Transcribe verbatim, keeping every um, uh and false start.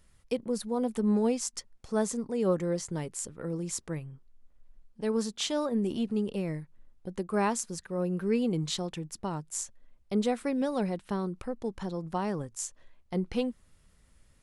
It was one of the moist, pleasantly odorous nights of early spring. There was a chill in the evening air, but the grass was growing green in sheltered spots, and Geoffrey Miller had found purple-petaled violets and pink